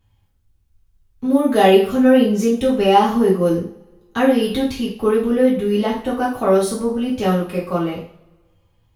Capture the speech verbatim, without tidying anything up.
মোৰ গাড়ীখনৰ ইঞ্জিনটো বেয়া হৈ গ'ল আৰু এইটো ঠিক কৰিবলৈ দুই লাখ টকা খৰচ হ'ব বুলি তেওঁলোকে ক'লে।